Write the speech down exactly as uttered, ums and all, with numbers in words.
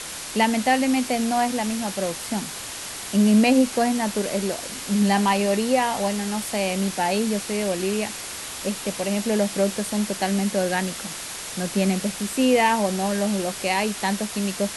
lamentablemente no es la misma producción. En México es natural, la mayoría, bueno, no sé, en mi país, yo soy de Bolivia, este, por ejemplo, los productos son totalmente orgánicos, no tienen pesticidas o no los, los que hay, tantos químicos